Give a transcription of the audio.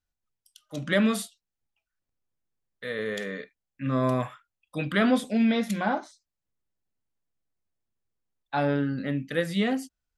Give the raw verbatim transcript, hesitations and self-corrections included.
Cumplíamos, eh, no, cumplíamos un mes más al- en tres días.